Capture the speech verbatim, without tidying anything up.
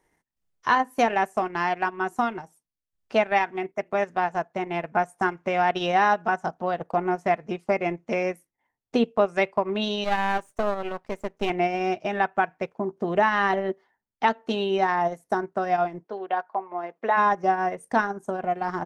hacia la zona del Amazonas, que realmente pues vas a tener bastante variedad, vas a poder conocer diferentes tipos de comidas, todo lo que se tiene en la parte cultural, actividades tanto de aventura como de playa, descanso, de relajación.